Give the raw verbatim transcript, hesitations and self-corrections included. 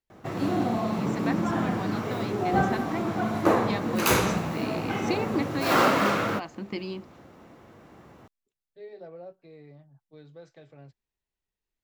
Y se me hace súper bonito e interesante. Ya pues, este, sí, me estoy entendiendo bastante bien. Sí, la verdad que, pues ves que el francés